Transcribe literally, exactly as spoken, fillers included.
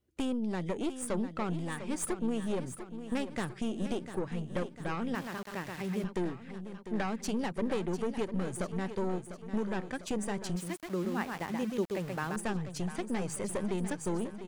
Tin là lợi ích sống còn là hết sức nguy hiểm, ngay cả khi ý định của hành động đó là cao cả hay nhân từ. Đó chính là vấn đề đối với việc mở rộng NATO. Một loạt các chuyên gia chính sách đối ngoại đã liên tục cảnh báo rằng chính sách này sẽ dẫn đến rắc rối.